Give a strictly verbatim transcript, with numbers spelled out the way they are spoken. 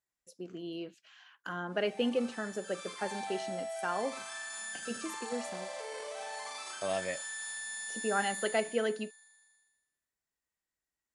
we leave. Um, but I think in terms of like the presentation itself, I think just be yourself. I love it. To be honest, like I feel like you